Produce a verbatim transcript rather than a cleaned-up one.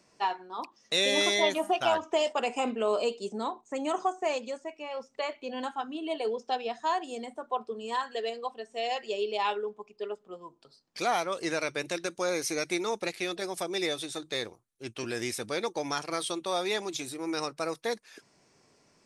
¿no? Señor José, yo sé que a usted, por ejemplo, X, ¿no? Señor José, yo sé que usted tiene una familia, le gusta viajar y en esta oportunidad le vengo a ofrecer y ahí le hablo un poquito de los productos. Claro, y de repente él te puede decir a ti, no, pero es que yo no tengo familia, yo soy soltero. Y tú le dices, bueno, con más razón todavía, muchísimo mejor para usted.